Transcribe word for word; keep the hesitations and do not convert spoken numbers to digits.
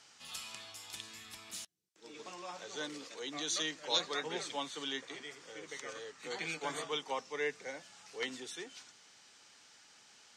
As an O N G C corporate responsibility, as a responsible corporate O N G C,